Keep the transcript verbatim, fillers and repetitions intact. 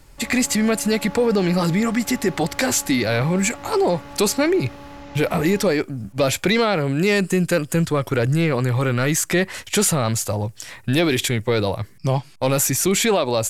Kristi, vy máte nejaký povedomý hlas, vy robíte tie podcasty. A ja hovorím, že áno, to sme my. Že, ale je to aj váš primár, nie, ten, ten, ten tu akurát nie, on je hore na iske. Čo sa vám stalo? Neveríš, čo mi povedala? No. Ona si sušila vlasy.